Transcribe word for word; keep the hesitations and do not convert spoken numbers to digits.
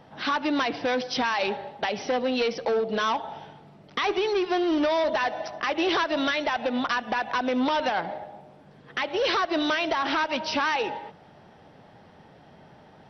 having my first child by seven years old now, I didn't even know that, I didn't have in mind that I'm a mother. I didn't have in mind that I have a child.